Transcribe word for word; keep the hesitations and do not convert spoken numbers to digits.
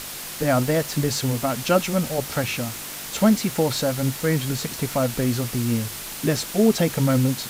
They are there to listen without judgment or pressure, twenty-four seven, three hundred sixty-five days of the year. Let's all take a moment